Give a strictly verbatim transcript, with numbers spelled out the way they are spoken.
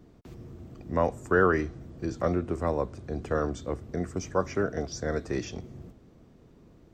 Mount Frere is underdeveloped in terms of infrastructure and sanitation.